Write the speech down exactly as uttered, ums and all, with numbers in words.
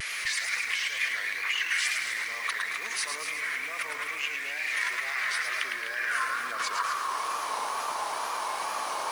Trzech najlepszych zawodników stanowi nową drużynę, która startuje w nominacji.